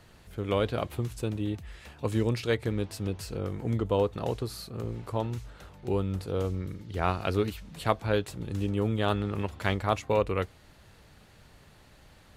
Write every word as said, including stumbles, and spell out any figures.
für Leute ab fünfzehn, die auf die Rundstrecke mit, mit ähm, umgebauten Autos äh, kommen. Und ähm, ja, also ich, ich habe halt in den jungen Jahren noch keinen Kartsport oder